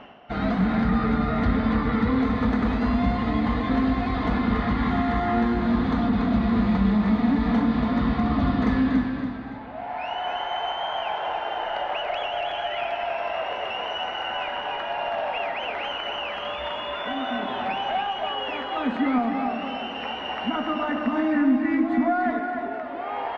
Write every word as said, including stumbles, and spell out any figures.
Nothing like playing in Detroit.